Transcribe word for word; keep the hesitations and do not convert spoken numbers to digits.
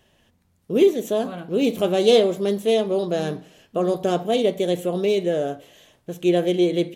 Oui, c'est ça. Voilà. Oui, il travaillait au chemin de fer. Bon, ben, bon, longtemps après, il a été réformé de... parce qu'il avait les, les,